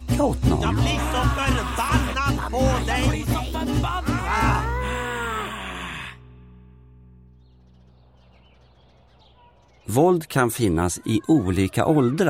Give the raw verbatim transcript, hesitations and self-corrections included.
Kautnavn. Jeg blir så forbannet på deg. Jeg blir så forbannet. Våld kan finnas i olika åldrar.